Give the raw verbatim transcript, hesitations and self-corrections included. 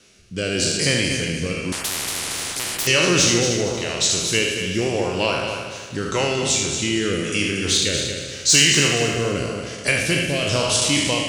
that is anything but tailors your workouts to fit your life, your goals, your gear, and even your schedule, so you can avoid burnout. And Fitbod helps keep up